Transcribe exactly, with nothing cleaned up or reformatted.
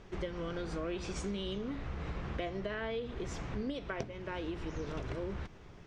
the Monosaurus is named. Bandai is made by Bandai if you do not know.